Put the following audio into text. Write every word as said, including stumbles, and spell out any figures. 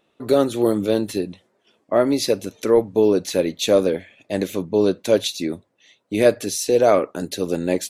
Before guns were invented, armies had to throw bullets at each other, and if a bullet touched you, you had to sit out until the next